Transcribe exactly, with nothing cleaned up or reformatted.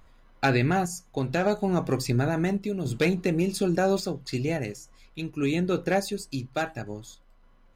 Además, contaba con aproximadamente unos veinte mil soldados auxiliares, incluyendo tracios y bátavos.